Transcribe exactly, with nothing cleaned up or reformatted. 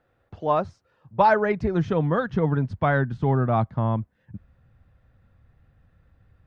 Plus, buy Ray Taylor Show merch over at inspired disorder dot com.